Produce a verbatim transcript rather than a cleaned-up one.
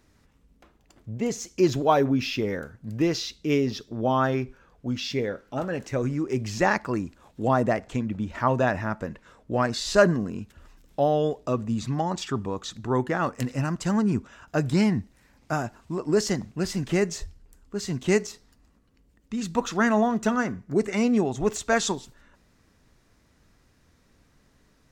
This is why we share. This is why we share. I'm going to tell you exactly why that came to be, how that happened, why suddenly all of these monster books broke out. And, and I'm telling you, again, uh, l- listen, listen, kids, listen, kids. These books ran a long time with annuals, with specials.